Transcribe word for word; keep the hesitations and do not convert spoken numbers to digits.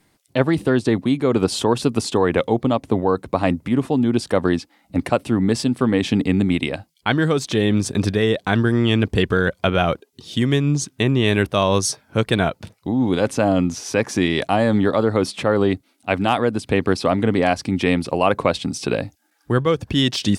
Every Thursday, we go to the source of the story to open up the work behind beautiful new discoveries and cut through misinformation in the media. I'm your host, James, and today I'm bringing in a paper about humans and Neanderthals hooking up. Ooh, that sounds sexy. I am your other host, Charlie. I've not read this paper, so I'm going to be asking James a lot of questions today. We're both PhD